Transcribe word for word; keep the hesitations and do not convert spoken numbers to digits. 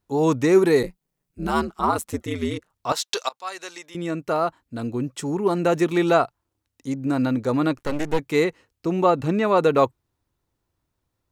ಓ ದೇವ್ರೇ! ನಾನ್ ಆ ಸ್ಥಿತಿಲಿ ಅಷ್ಟ್ ಅಪಾಯ್ದಲ್ಲಿದೀನಿ ಅಂತ ನಂಗೊಂಚೂರೂ ಅಂದಾಜಿರ್ಲಿಲ್ಲ. ಇದ್ನ ನನ್ ಗಮನಕ್ ತಂದಿದ್ದಕ್ಕೆ ತುಂಬಾ ಧನ್ಯವಾದ, ಡಾಕ್.